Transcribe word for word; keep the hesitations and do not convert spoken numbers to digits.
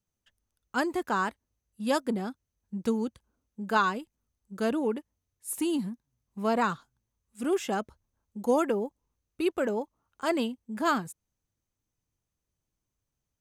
અંધકાર, યજ્ઞ, ધૂત, ગાય, ગરૂડ, સિંહ, વરાહ, વૃષભ, ઘોડો, પીપળો અને ઘાસ.